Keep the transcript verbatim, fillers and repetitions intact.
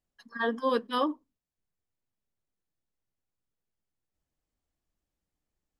कर दो तो।